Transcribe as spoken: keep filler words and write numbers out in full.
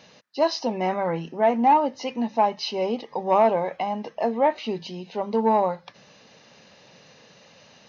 Just a memory. Right now it signified shade, water, and a refugee from the war.